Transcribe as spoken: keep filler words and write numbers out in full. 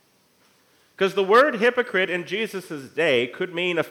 Because the word hypocrite in Jesus' day could mean a